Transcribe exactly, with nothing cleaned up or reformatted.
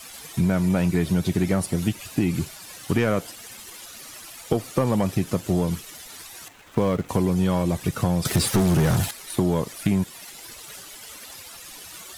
nämna en grej som jag tycker är ganska viktig. Och det är att ofta när man tittar på för kolonial afrikansk historia så finns